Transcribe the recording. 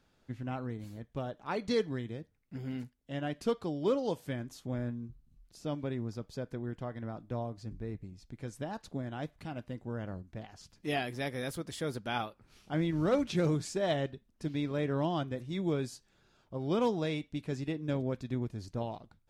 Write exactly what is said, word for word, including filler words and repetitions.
if you're not reading it. But I did read it, mm-hmm. and I took a little offense when somebody was upset that we were talking about dogs and babies, because that's when I kind of think we're at our best. Yeah, exactly. That's what the show's about. I mean, Rojo said to me later on that he was a little late because he didn't know what to do with his dog.